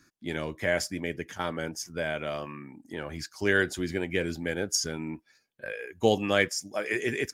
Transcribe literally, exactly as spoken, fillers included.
you know, Cassidy made the comments that, um, you know, he's cleared, so he's going to get his minutes. And uh, Golden Knights, it, it's